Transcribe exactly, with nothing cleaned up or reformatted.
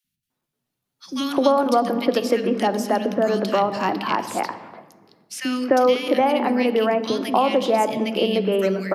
Hello and welcome to the fifty-seventh episode of the Brawl Time Podcast. So today I'm going to be ranking all the gadgets in the game from